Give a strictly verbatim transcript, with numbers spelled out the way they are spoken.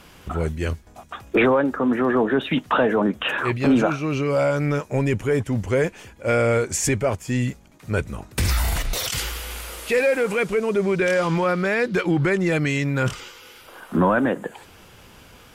On voit bien. Johan comme Jojo, je suis prêt Jean-Luc. Eh bien Jojo, Johan, on est prêt, tout prêt. Euh, c'est parti maintenant. Quel est le vrai prénom de Boudère, Mohamed ou Benyamin? Mohamed.